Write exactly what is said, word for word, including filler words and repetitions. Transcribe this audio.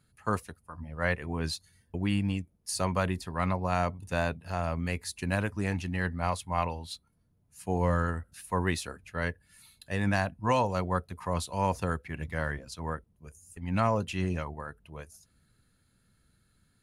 perfect for me, right? It was, we need somebody to run a lab that uh, makes genetically engineered mouse models for for research, right? And in that role, I worked across all therapeutic areas. I worked with immunology, I worked with